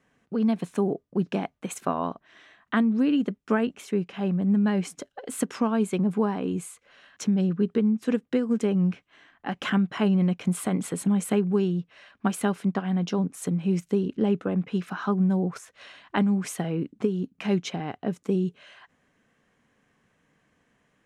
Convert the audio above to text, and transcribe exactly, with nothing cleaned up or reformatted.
We never thought we'd get this far. And really the breakthrough came in the most surprising of ways to me. We'd been sort of building a campaign and a consensus, and I say we, myself and Diana Johnson, who's the Labour M P for Hull North and also the co-chair of the